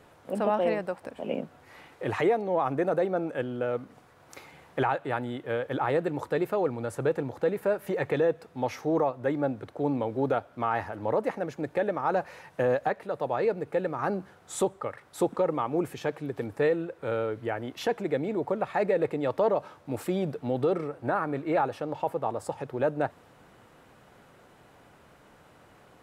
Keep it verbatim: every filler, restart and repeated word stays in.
صباح الخير يا دكتور. سلام. الحقيقه انه عندنا دايما يعني الاعياد المختلفه والمناسبات المختلفه في اكلات مشهوره دايما بتكون موجوده معاها. المره دي احنا مش بنتكلم على اكله طبيعيه، بنتكلم عن سكر سكر معمول في شكل تمثال، يعني شكل جميل وكل حاجه، لكن يا ترى مفيد مضر؟ نعمل ايه علشان نحافظ على صحه ولادنا؟